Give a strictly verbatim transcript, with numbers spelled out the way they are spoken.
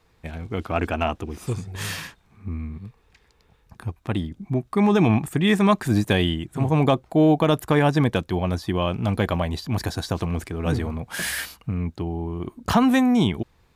よくあるかなと思います。そうですね、うん、やっぱり僕もでも スリーエスマックス 自体そもそも学校から使い始めたっていうお話は何回か前にもしかしたらしたと思うんですけど、ラジオの、うん、うんと完全に